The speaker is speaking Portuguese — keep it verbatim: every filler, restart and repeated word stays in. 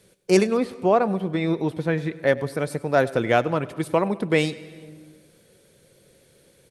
Ele não explora muito bem os personagens, é, personagens secundários, tá ligado, mano? Tipo, explora muito bem